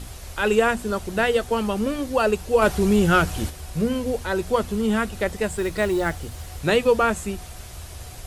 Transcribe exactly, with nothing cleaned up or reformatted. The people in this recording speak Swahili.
aliasi na kudai ya kwamba Mungu alikuwa hatumii haki. Mungu alikuwa hatumii haki katika serikali yake. Na hivyo basi